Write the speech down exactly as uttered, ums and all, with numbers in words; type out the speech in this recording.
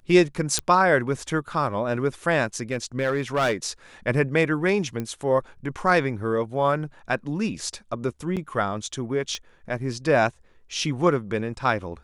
He had conspired with Tyrconnell and with France against Mary's rights, and had made arrangements for depriving her of one, at least, of the three crowns to which, at his death, she would have been entitled.